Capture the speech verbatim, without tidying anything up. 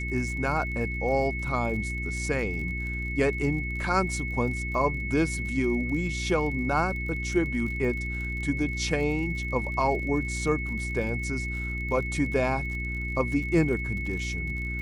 is not at all times the same. Yet in consequence of this view, we shall not attribute it to the change of outward circumstances, but to that of the inner condition,